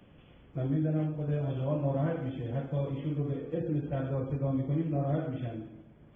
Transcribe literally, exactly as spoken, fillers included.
من میدونم خود آجاها ناراحت میشه، حتی ایشون رو به اسم سردار صدا میکنیم ناراحت میشن.